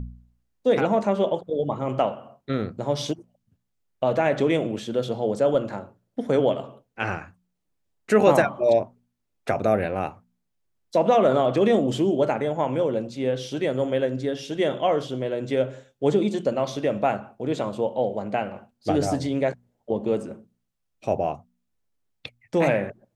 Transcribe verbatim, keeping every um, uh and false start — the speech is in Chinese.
对，然后他说 OK，我马上到。嗯然后十呃大概九点五十的时候，我再问他，不回我了啊，之后再啊，说找不到人了。找不到人了。九点五十五我打电话没有人接，十点钟没人接，十点二十没人接，我就一直等到十点半，我就想说哦完蛋了，这个完蛋了，司机应该是我鸽子。好吧？哎，对，